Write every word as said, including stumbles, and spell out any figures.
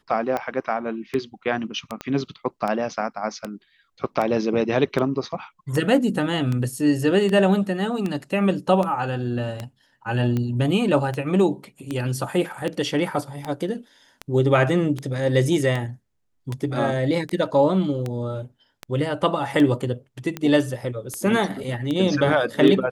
عليها حاجات على الفيسبوك، يعني بشوفها في ناس بتحط عليها ساعات عسل، بتحط عليها زبادي، هل الكلام ده صح؟ زبادي تمام، بس الزبادي ده لو انت ناوي انك تعمل طبقة على ال على البانيه، لو هتعمله ك- يعني صحيح، حتة شريحة صحيحة كده، وبعدين بتبقى لذيذة يعني، اه. بتبقى ليها كده قوام و... وليها طبقة حلوة كده، بتدي لذة حلوة. بس بت... انا يعني ايه، بتسيبها قد ايه بخليك. بقى